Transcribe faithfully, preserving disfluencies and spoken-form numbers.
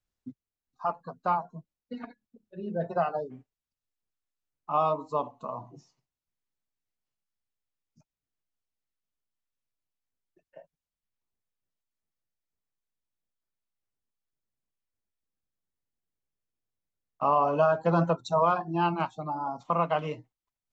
الحبكه بتاعته في حاجات غريبه كده عليا. اه بالظبط اه. اه لا كده انت بتشوقني يعني عشان اتفرج عليه.